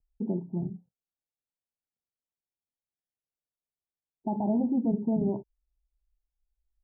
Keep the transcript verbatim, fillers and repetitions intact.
del sueño. La parálisis del sueño